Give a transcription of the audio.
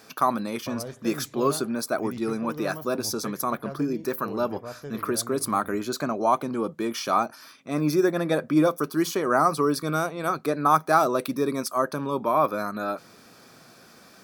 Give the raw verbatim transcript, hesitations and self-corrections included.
combinations, the explosiveness that we're dealing with, the athleticism, it's on a completely different level than Chris Gruetzemacher. He's just going to walk into a big shot, and he's either going to get beat up for three straight rounds, or he's going to, you know, get knocked out like he did against Artem Lobov. And uh,